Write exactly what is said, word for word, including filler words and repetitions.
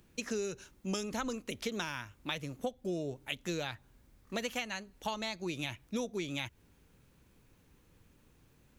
นี่คือมึงถ้ามึงติดขึ้นมาหมายถึงพวกกูไอ้เกลือไม่ได้แค่นั้นพ่อแม่กูอีกไงลูกกูอีกไง